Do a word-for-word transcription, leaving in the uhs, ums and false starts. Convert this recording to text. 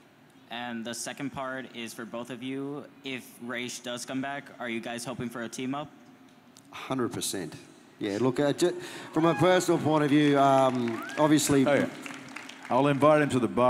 And the second part is for both of you. If Raish does come back, are you guys hoping for a team up? one hundred percent. Yeah, look, uh, from a personal point of view, um, obviously... Oh, yeah. I'll invite him to the bar.